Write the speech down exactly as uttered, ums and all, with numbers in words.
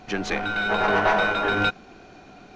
Agency.